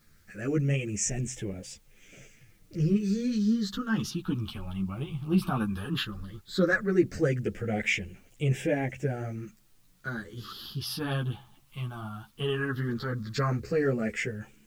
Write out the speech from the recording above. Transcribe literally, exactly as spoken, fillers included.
That wouldn't make any sense to us. He, he He's too nice. He couldn't kill anybody, at least not intentionally. So that really plagued the production. In fact, um, uh, he said in, a, in an interview inside the John Player lecture